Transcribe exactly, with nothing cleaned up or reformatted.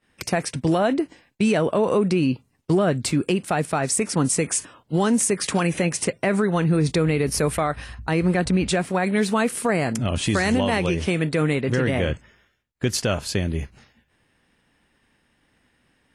Text BLOOD, B L O O D, BLOOD to eight five five, six one six, one six two zero. Thanks to everyone who has donated so far. I even got to meet Jeff Wagner's wife, Fran. Oh, she's Fran lovely. And Maggie came and donated Very today. Very good. Good stuff, Sandy.